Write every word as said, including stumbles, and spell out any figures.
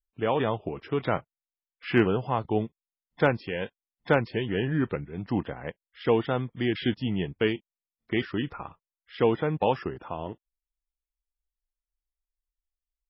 辽阳火车站是文化宫。站前，站前原日本人住宅，首山烈士纪念碑，给水塔，首山保水堂。